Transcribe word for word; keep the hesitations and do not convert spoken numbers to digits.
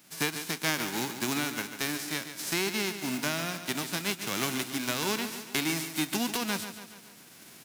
hacerse cargo de una advertencia seria y fundada que nos han hecho a los legisladores, el Instituto Nacional